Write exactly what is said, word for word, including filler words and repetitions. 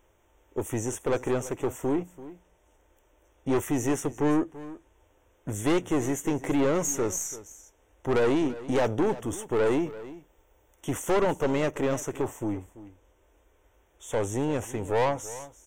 Eu fiz isso pela criança que eu fui. E eu fiz isso por ver que existem crianças por aí e adultos por aí que foram também a criança que eu fui. Sozinha, sem voz,